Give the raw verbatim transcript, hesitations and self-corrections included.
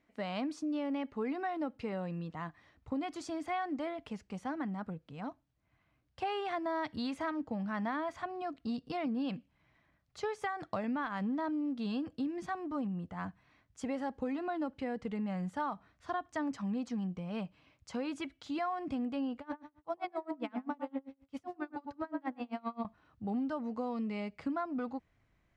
에프엠 신예은의 볼륨을 높여요입니다. 보내주신 사연들 계속해서 만나볼게요. 케이 일 이삼공일 삼육이일 님, 출산 얼마 안 남긴 임산부입니다. 집에서 볼륨을 높여 들으면서 서랍장 정리 중인데 저희 집 귀여운 댕댕이가 꺼내놓은 양말을 계속 물고 도망가네요. 몸도 무거운데 그만 물고